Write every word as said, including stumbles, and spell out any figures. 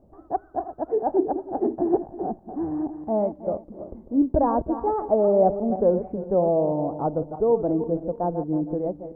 Ecco, in pratica è appunto è uscito ad ottobre, in questo caso Genitori